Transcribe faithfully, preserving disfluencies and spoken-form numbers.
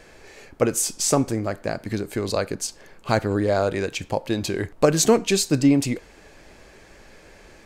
But it's something like that because it feels like it's hyper reality that you've popped into. But it's not just the D M T.